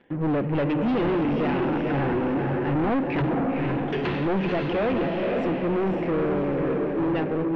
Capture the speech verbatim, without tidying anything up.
Vous l'avez dit, hein, il y a un, un manque, un manque d'accueil, simplement que nous n'avons